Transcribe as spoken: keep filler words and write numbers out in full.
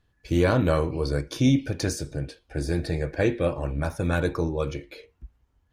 Peano was a key participant, presenting a paper on mathematical logic.